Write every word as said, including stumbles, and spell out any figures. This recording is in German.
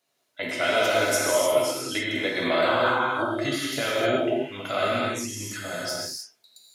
Ein kleiner Teil des Dorfes liegt in der Gemeinde Ruppichterow im Rhein-Sieg-Kreis.